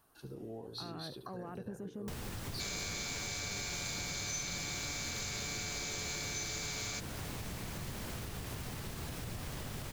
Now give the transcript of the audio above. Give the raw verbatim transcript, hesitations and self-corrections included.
to the wars uh, a lot of positions.